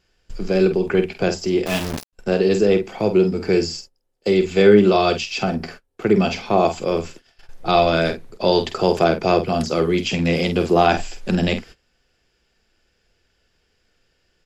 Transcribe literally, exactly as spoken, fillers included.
available grid capacity, and that is a problem because a very large chunk, pretty much half of our old coal-fired power plants are reaching their end of life in the next